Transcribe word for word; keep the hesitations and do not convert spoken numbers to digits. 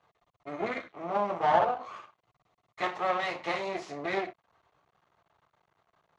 Oui, mon mort, quatre-vingt-quinze mille